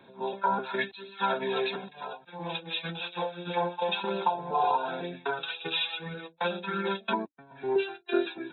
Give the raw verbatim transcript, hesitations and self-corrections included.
我不会只在别人的面前说有多爱的事实，但对人不